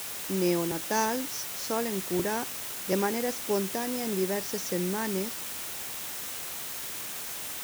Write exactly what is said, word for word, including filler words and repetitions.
neonatals solen curar de manera espontània en diverses setmanes